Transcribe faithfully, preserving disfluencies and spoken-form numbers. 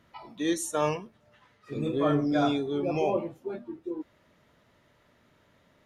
deux cents Remiremont